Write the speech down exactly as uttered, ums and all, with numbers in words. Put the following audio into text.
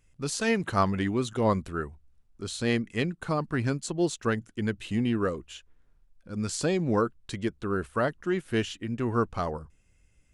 The same comedy was gone through, the same incomprehensible strength in a puny roach, and the same work to get the refractory fish into her power.